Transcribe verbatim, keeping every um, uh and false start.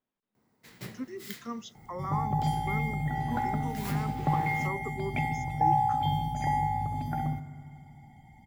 Today becomes alarmed when Bingo Man finds out about his lake.